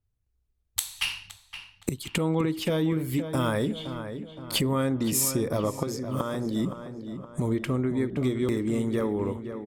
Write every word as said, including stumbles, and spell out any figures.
Ekitongole kya U V I kiwandiise abakozi bangi mu bitundu by'ebyenjawulo.